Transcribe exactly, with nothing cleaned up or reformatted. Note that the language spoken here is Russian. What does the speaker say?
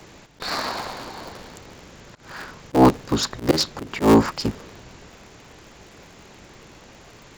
отпуск без путевки.